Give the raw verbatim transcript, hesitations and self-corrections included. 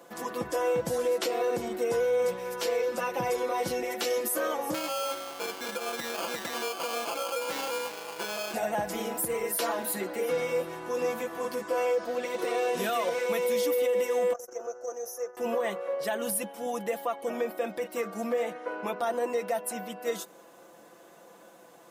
Pour tout le temps et pour l'éternité, j'ai une bague à imaginer vivre sans vous. Dans la vie, c'est ça me souhaiter, pour nous vivre pour tout le temps et pour l'éternité. Yo, moi toujours fier de vous parce que moi connais c'est pour moi. Jalousie pour des fois qu'on même fait me péter gourmet. Moi pas dans négativité.